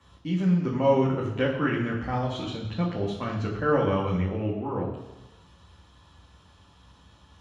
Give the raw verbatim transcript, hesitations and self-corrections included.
Even the mode of decorating their palaces and temples finds a parallel in the Old World.